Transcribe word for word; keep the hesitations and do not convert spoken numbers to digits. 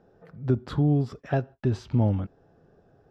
the tools at this moment.